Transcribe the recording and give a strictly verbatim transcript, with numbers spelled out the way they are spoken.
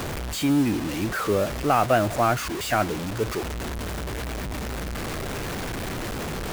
金缕梅科蜡瓣花属下的一个种。